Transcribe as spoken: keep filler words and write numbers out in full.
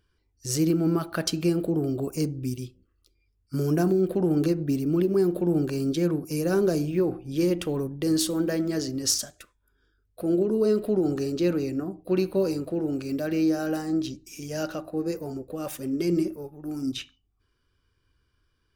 ziri mu makkati g'enkulungo ebbiri. Munda mu nkulungo ebbiri mulimu enkulungo enjeru era nga yo yeetoolodde ensonda nnya zino essatu. Kungulu w'enkulungo enjeru eno kuliko enkulungo endala eya langi eya kakobe omukwafu ennene obulungi.